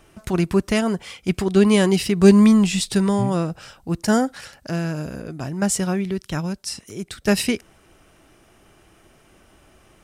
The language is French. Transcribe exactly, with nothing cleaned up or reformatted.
pour les peaux ternes et pour donner un effet bonne mine justement mmh. euh, au teint, euh, bah, le macérat huileux de carotte est tout à fait